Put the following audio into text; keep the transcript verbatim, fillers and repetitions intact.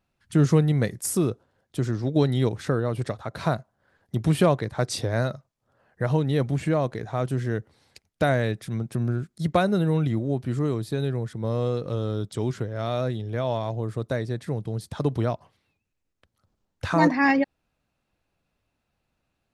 就是说你每次就是如果你有事儿要去找他看，你不需要给他钱，然后你也不需要给他就是带什么什么一般的那种礼物，比如说有些那种什么呃酒水啊、饮料啊，或者说带一些这种东西，他都不要。他那他要